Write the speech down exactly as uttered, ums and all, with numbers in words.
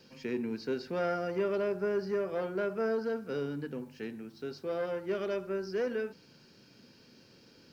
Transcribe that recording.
Chez nous ce soir, il y aura la veuse, il y aura la veuse, venez donc chez nous ce soir, il y aura la veuse et le...